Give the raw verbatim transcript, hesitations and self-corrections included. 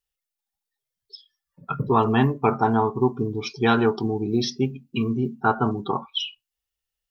Actualment pertany al grup industrial i automobilístic indi Tata Motors.